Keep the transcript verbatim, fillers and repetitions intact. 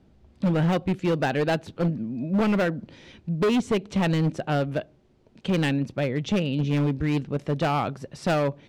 It will help you feel better. That's um, one of our basic tenets of canine inspired change. You know, we breathe with the dogs. So